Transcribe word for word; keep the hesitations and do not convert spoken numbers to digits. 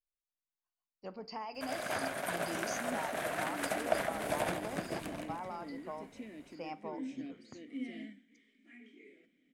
The protagonists deduce that the monsters are lifeless, biological sample heaps. Yeah.